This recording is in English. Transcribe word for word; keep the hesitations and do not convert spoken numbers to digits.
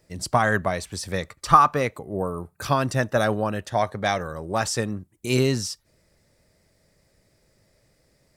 inspired by a specific topic or content that I want to talk about or a lesson is